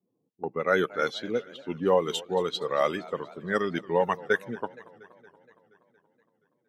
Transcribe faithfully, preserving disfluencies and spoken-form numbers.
Operaio tessile, studiò alle scuole serali per ottenere il diploma tecnico